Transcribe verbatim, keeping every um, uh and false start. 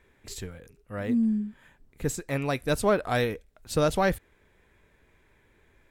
to it, right? Because mm. and like that's what I so that's why I